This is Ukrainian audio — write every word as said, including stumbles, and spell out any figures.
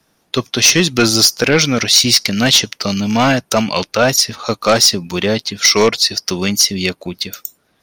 Тобто щось беззастережно російське начебто немає там алтайців, хакасів, бурятів, шорців, тувинців, якутів.